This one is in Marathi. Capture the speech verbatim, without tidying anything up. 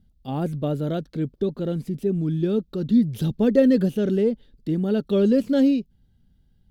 आज बाजारात क्रिप्टोकरन्सीचे मूल्य कधी झपाट्याने घसरले ते मला कळलेच नाही.